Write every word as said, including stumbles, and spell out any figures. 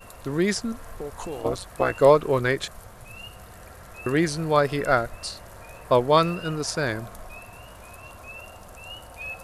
The reason or cause by God or nature, the reason why he acts, are one and the same.